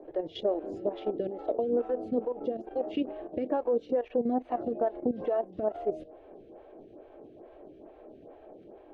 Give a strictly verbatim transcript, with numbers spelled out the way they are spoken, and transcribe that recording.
და შოუს ვაშინგტონის ყველაზე ცნობილ ჯაზ კლუბში ბეკა გოჩიაშვილმა სახელგანთქმულ ჯაზ ბასის